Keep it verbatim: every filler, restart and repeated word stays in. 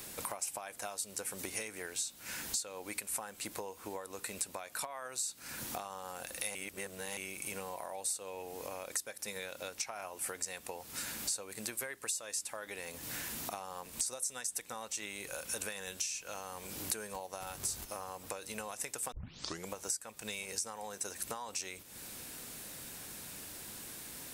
across five thousand different behaviors. So we can find people who are looking to buy cars, uh, and they, you know, are also uh, expecting a, a child, for example. So we can do very precise targeting. Um, so that's a nice technology advantage, um, doing all that. Um, but you know, I think the fun thing about this company is not only the technology,